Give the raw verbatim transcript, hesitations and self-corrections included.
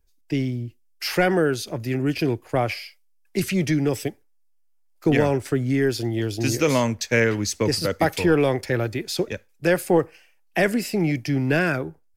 the tremors of the original crash, if you do nothing, go yeah. on for years and years and this years. This is the long tail we spoke this about before. This is back before. to your long tail idea. So yeah. therefore, everything you do now